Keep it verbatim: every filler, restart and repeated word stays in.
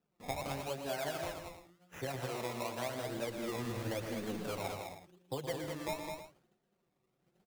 شهر رمضان الذي أنزل فيه القرآن هدى للناس